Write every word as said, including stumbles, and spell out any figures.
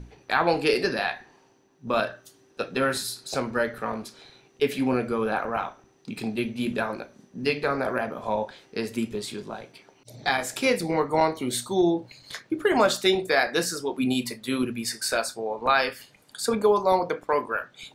I won't get into that, but th there's some breadcrumbs if you want to go that route. You can dig deep down, the, dig down that rabbit hole as deep as you'd like. As kids, when we're going through school, we pretty much think that this is what we need to do to be successful in life, so we go along with the program.